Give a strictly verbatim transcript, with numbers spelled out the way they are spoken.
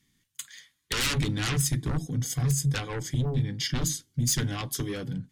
Er genoss jedoch und fasste daraufhin den Entschluss, Missionar zu werden.